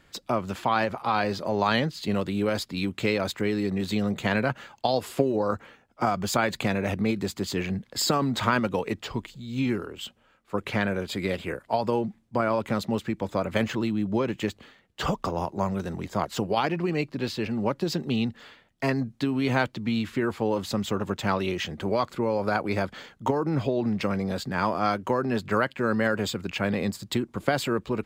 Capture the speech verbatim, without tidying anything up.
of the Five Eyes Alliance, you know, the U S, the U K, Australia, New Zealand, Canada, all four, uh, besides Canada, had made this decision some time ago. It took years for Canada to get here. Although, by all accounts, most people thought eventually we would. It just took a lot longer than we thought. So why did we make the decision? What does it mean? And do we have to be fearful of some sort of retaliation? To walk through all of that, we have Gordon Holden joining us now. Uh, Gordon is Director Emeritus of the China Institute, Professor of Political